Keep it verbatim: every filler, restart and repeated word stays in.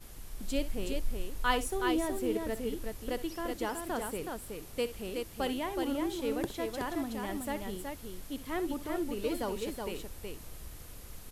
जेथे आयसोनिया झेड प्रति प्रतिकार जास्त असेल तेथे पर्याय म्हणून शेवटच्या चार महिन्यांसाठी इथॅम्बुटोल दिले जाऊ शकते.